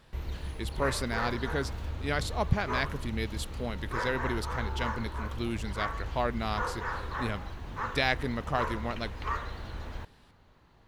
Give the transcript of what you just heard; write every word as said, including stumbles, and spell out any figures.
his personality, because you know I saw Pat McAfee made this point because everybody was kind of jumping to conclusions after Hard Knocks. And, you know, Dak and McCarthy weren't like